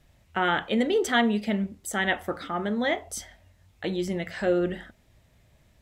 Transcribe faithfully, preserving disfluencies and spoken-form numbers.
Uh, in the meantime, you can sign up for Common Lit uh, using the code